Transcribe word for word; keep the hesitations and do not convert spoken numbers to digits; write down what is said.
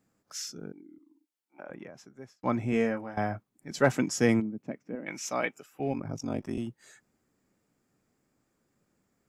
So uh, yeah, so this one here where it's referencing the text area inside the form that has an I D.